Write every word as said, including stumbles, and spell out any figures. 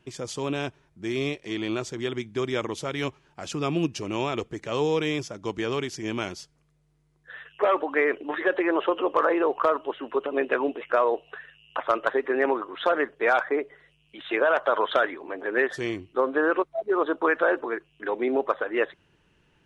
esa zona del enlace vial Victoria-Rosario ayuda mucho, ¿no? A los pescadores, acopiadores y demás. Claro, porque vos fíjate que nosotros para ir a buscar, pues supuestamente algún pescado a Santa Fe tendríamos que cruzar el peaje y llegar hasta Rosario, ¿me entendés? Sí. Donde de Rosario no se puede traer, porque lo mismo pasaría si